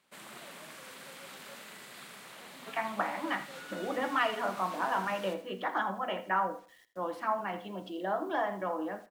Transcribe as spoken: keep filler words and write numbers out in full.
Căn bản nè, đủ để may thôi, còn bảo là may đẹp thì chắc là hông có đẹp đâu. Rồi sau này khi mà chị lớn lên rồi á